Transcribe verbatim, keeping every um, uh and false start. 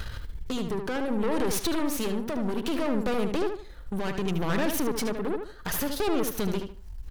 ఈ దుకాణంలో rest rooms ఎంత మురికిగా ఉంటాయంటే వాటిని వాడాల్సి వచ్చినప్పుడు అసహ్యం వేస్తుంది.